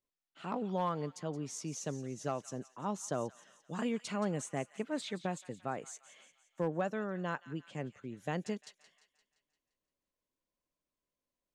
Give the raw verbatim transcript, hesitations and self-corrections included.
How long until we see some results? And also, while you're telling us that, give us your best advice for whether or not we can prevent it